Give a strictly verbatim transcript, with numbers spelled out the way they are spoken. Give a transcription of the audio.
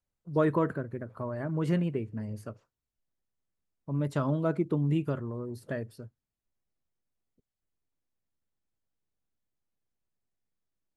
Boycott करके रखा हुआ है यार, मुझे नहीं देखना है ये सब। और मैं चाहूंगा कि तुम भी कर लो इस टाइप से।